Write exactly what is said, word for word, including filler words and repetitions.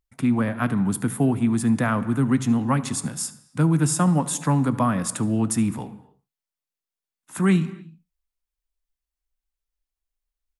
where Adam was before he was endowed with original righteousness, though with a somewhat stronger bias towards evil. three.